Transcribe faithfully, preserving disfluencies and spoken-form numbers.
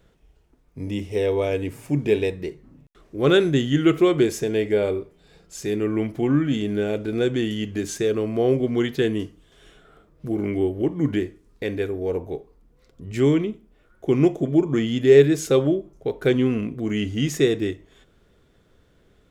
ndi heewani fudde leɗɗe. Wonande yillotoɓe Sénégal seeno lumpol ina adanaɓe yidde seeno mawgo Mauritanie ɓurgo woɗɗude e nder worgo. Joni ko nokku ɓurɗo yiɗede sabu ko kañum ɓuri hiisede